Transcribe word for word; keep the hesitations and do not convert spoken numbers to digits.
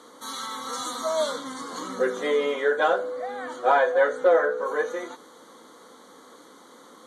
Richie, you're done? All right, there's third for Richie.